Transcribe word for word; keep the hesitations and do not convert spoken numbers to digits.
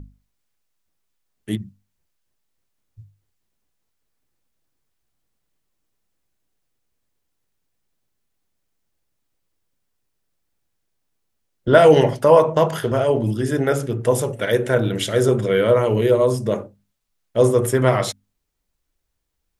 إيه. لا، ومحتوى الطبخ بقى، وبتغيظ الناس بالطاسة بتاعتها اللي مش عايزة تغيرها، وهي قاصدة قاصدة تسيبها عشان